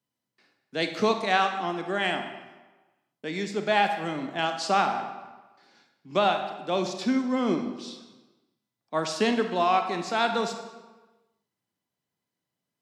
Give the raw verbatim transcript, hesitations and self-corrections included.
They cook out on the ground. They use the bathroom outside. But those two rooms are cinder block. Inside those